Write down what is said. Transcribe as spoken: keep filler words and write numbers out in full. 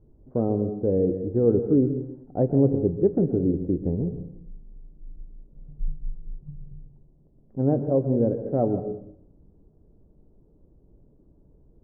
from, say, zero to three, I can look at the difference of these two things, and that tells me that it traveled